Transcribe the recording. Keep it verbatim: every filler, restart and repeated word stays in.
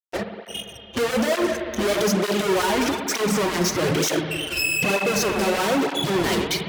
Together, let us build a world free from exploitation. Purpose of the world, unite.